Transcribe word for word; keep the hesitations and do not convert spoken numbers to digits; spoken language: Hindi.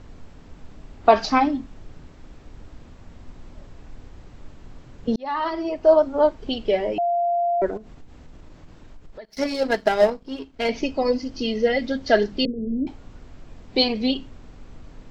परछाई। यार ये तो मतलब ठीक है। पढ़ो। अच्छा ये बताओ कि ऐसी कौन सी चीज है जो चलती नहीं है फिर भी